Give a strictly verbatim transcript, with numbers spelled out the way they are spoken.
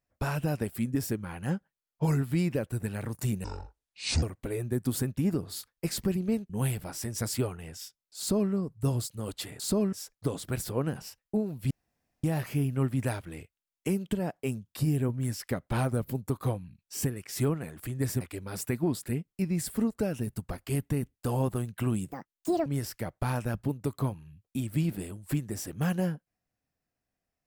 escapada de fin de semana? Olvídate de la rutina. Sorprende tus sentidos. Experimenta nuevas sensaciones. Solo dos noches. Solo dos personas. Un viaje inolvidable. Entra en quiero mi escapada punto com. Selecciona el fin de semana que más te guste y disfruta de tu paquete todo incluido. quiero mi escapada punto com y vive un fin de semana